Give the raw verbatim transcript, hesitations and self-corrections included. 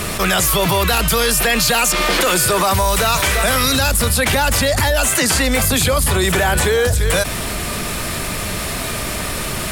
U nas swoboda to jest ten czas, to jest nowa moda. Na co czekacie? Elastyczny miksu siostru i braci.